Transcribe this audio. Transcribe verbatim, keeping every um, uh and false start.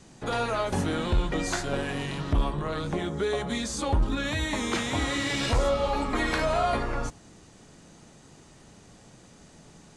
That I feel the same. I'm right here, baby, so please hold me up.